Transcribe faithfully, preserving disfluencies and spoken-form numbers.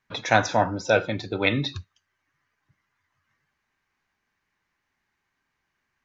to transform himself into the wind.